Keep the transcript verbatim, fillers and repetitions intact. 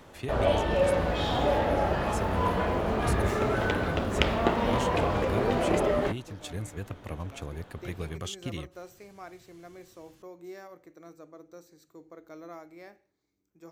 Fertig ist es деятель, член Совета по правам человека при главе Башкирии.